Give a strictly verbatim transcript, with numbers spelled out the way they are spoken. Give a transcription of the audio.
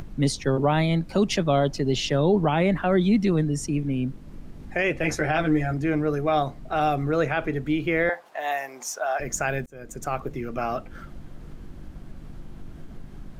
Mister Ryan Kochevar to the show. Ryan, how are you doing this evening? Hey, thanks for having me. I'm doing really well. I'm really happy to be here and uh, excited to, to talk with you about